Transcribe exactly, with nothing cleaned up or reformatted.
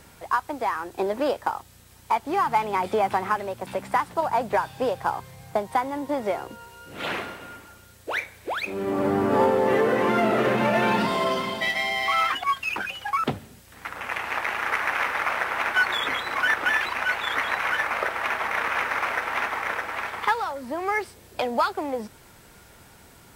up and down in the vehicle. If you have any ideas on how to make a successful egg drop vehicle, then send them to Zoom. Hello, Zoomers, and welcome to